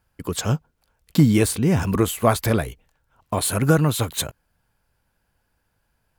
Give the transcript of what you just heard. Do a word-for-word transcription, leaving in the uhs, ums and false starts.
छ कि यसले हाम्रो स्वास्थ्यलाई असर गर्न सक्छ।